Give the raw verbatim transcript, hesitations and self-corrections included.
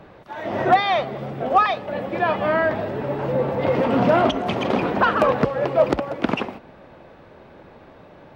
Red, white. Let's get up, Bird. Let's go. Let's go.